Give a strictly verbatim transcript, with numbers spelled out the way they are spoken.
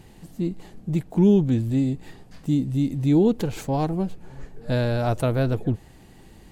de, de clubes, de, de, de, de outras formas, é, através da cultura.